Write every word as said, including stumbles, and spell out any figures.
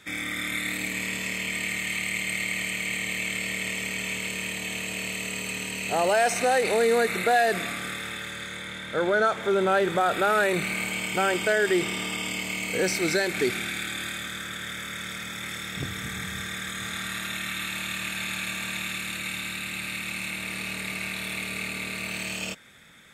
Uh, last night when we went to bed, or went up for the night about nine, nine thirty, this was empty.